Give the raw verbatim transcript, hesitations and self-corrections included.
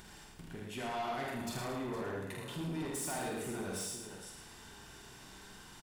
Good job. I can tell you are completely excited for this.